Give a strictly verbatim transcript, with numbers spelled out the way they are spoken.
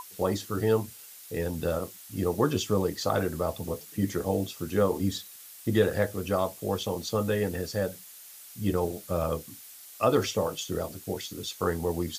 place for him. And, uh, you know, we're just really excited about the, what the future holds for Joe. He's He did a heck of a job for us on Sunday and has had, you know, uh, other starts throughout the course of the spring where we've